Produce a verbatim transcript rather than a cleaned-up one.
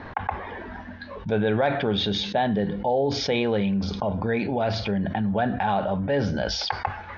The director suspended all sailings of Great Western and went out of business.